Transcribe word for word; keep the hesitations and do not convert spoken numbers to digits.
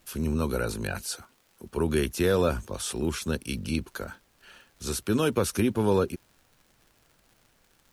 немного размяться. Упругое тело послушно и гибко. За спиной поскрипывало и